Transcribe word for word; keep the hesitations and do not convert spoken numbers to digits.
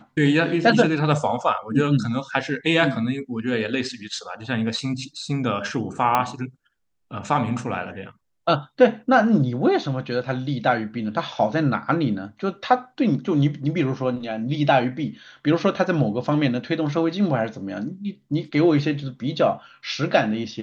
对，要一一但是些对它的防范，我觉得可嗯能还是 A I，可嗯。能我觉得也类似于此吧，就像一个新奇新的事物发呃发明出来了这样。呃，对，那你为什么觉得它利大于弊呢？它好在哪里呢？就它对你，就你，你比如说，你啊，利大于弊，比如说它在某个方面能推动社会进步，还是怎么样？你你给我一些就是比较实感的一些